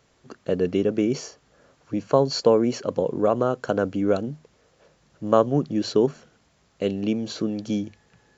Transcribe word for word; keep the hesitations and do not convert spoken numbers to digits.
at The Database We found stories about Rama Kannabiran Mahmood Yusof and Lim Sun Gee